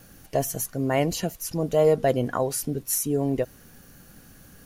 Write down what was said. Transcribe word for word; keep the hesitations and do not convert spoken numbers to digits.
dass das Gemeinschaftsmodell bei den Außenbeziehungen der